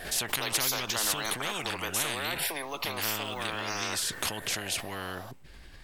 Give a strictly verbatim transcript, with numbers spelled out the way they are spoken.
So kind like of talking about the Silk Road in a way, so we're actually looking and how for, the, uh, these cultures were